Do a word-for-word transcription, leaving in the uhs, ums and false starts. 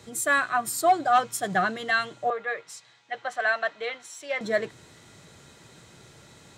Isa ang sold out sa dami ng orders. Nagpasalamat din si Angelica